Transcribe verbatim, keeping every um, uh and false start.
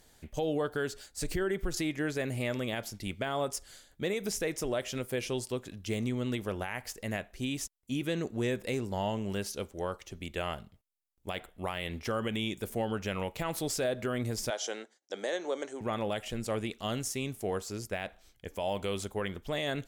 poll workers, security procedures, and handling absentee ballots, many of the state's election officials looked genuinely relaxed and at peace, even with a long list of work to be done. Like Ryan Germany, the former general counsel, said during his session, the men and women who run elections are the unseen forces that, if all goes according to plan,